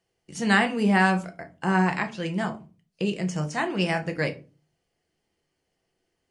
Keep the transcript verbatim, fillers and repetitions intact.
to nine, we have, uh, actually, no, eight until ten, we have the grape.